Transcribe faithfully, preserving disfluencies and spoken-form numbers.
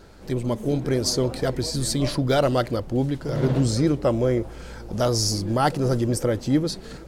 Temos uma compreensão que é preciso se enxugar a máquina pública, reduzir o tamanho das máquinas administrativas